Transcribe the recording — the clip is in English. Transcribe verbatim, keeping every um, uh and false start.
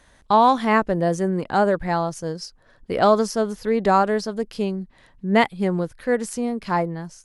All happened as in the other palaces. The eldest of the three daughters of the king met him with courtesy and kindness.